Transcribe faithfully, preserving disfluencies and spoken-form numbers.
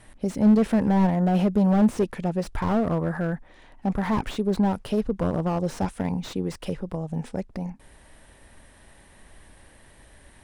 His indifferent manner may have been one secret of his power over her, and perhaps she was not capable of all the suffering she was capable of inflicting.